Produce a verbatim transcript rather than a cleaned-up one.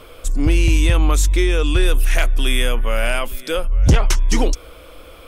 Me and my skill live happily ever after. Yeah, you gon'